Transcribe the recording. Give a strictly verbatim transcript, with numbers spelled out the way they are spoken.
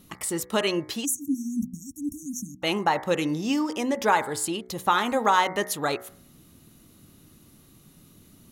Max is putting peace of mind back in car shopping by putting you in the driver's seat to find a ride that's right for you.